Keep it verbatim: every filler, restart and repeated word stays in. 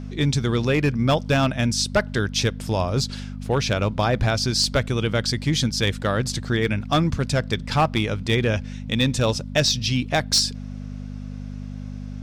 into the related Meltdown and Spectre chip flaws. Foreshadow bypasses speculative execution safeguards to create an unprotected copy of data in Intel's S G X